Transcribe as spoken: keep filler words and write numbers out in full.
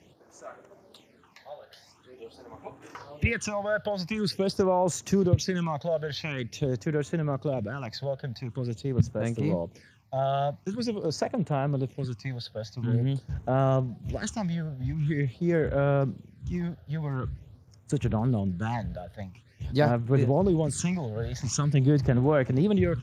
Piecēlē Pozitīvas festivals, Tudor Cinema Club ir šeit. Tudor Cinema Club. Alex, welcome to Pozitīvas Festival. Thank you. Uh, this was a, a second time at the Pozitīvas Festival. Mm-hmm. uh, last time you you were here, uh, you you were such an unknown band, I think. Yeah. Uh, with yeah. only one single release, and something good can work. And even your